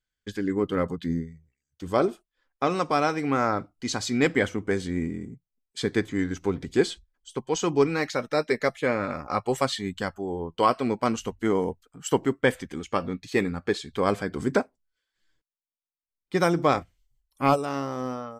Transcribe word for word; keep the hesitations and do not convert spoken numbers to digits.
λιγότερο από τη, τη Valve. Άλλο ένα παράδειγμα της ασυνέπειας που παίζει σε τέτοιου είδους πολιτικές, στο πόσο μπορεί να εξαρτάται κάποια απόφαση και από το άτομο πάνω στο οποίο, στο οποίο πέφτει, τέλος πάντων, τυχαίνει να πέσει το α ή το β και τα λοιπά. Αλλά